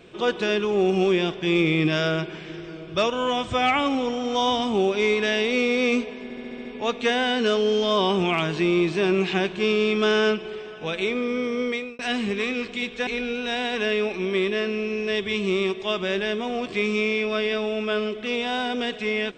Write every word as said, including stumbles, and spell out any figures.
قتلوه يقينا بل رفعه الله إليه وكان الله عزيزا حكيما وإن من أهل الكتاب إلا ليؤمنن به قبل موته ويوم القيامة